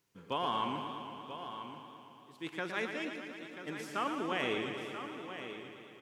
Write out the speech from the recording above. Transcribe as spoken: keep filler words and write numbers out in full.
bomb, bomb is because I think in some way